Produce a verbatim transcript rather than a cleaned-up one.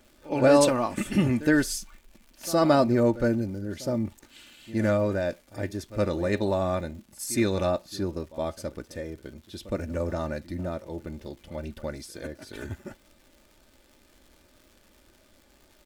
All well, bets are off. There's some out in the open, and then there's some, you know, that I just put a label on and seal it up, seal the box up with tape, and just put a note on it: do not open till twenty twenty-six. Or